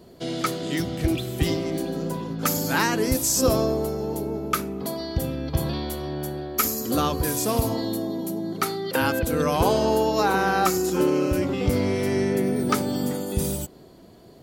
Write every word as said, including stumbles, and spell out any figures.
You can feel that it's so. Love is all, after all, after